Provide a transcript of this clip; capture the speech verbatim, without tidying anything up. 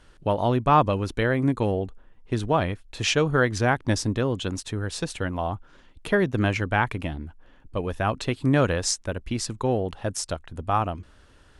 While Ali Baba was burying the gold, his wife, to show her exactness and diligence to her sister-in-law, carried the measure back again, but without taking notice that a piece of gold had stuck to the bottom.